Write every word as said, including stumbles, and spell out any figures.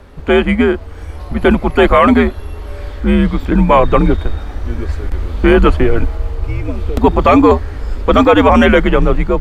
ਤੇ ਸੀਗੇ ਵੀ ਤੈਨੂੰ ਕੁੱਤੇ ਖਾਣਗੇ ਵੀ ਗੁੱਸੇ ਨੂੰ ਮਾਰ ਦੇਣਗੇ ਉੱਥੇ ਇਹ ਦੱਸਿਆ ਕੋਈ ਪਤੰਗ ਪਤੰਗਾਂ ਦੇ ਬਹਾਨੇ ਲੈ ਕੇ ਜਾਂਦਾ ਸੀਗਾ